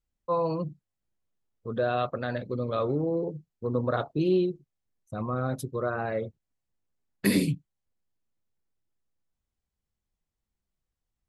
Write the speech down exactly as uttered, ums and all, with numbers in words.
Udah pernah naik Gunung Lawu, Gunung Merapi, sama Cikuray.